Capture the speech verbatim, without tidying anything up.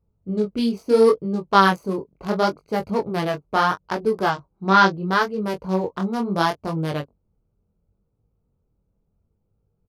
ꯅꯨꯄꯤꯁꯨ ꯅꯨꯄꯥꯁꯨ ꯊꯕꯛ ꯆꯠꯊꯣꯛꯅꯔꯛꯄ ꯑꯗꯨꯒ ꯃꯥꯒꯤ ꯃꯥꯒꯤ ꯃꯊꯧ ꯑꯉꯝꯕ ꯇꯧꯅꯔꯛ